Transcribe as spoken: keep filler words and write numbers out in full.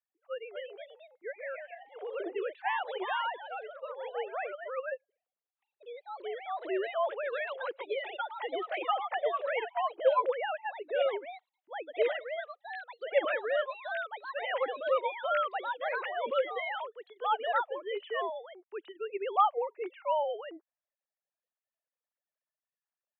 What do you mean? You're here. We're going to do a traveling guide. Right through it. I just say, I just read it all down. Go. Like this. Look at my wrist. Man, what a little thumb. I just bring my elbows down, which is going to give me more position, which is going to give me a lot more control. And